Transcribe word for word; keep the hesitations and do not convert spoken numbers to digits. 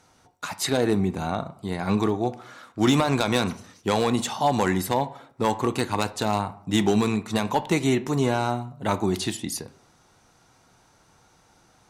같이 가야 됩니다. 예, 안 그러고 우리만 가면 영원히 저 멀리서 너 그렇게 가봤자 네 몸은 그냥 껍데기일 뿐이야 라고 외칠 수 있어요.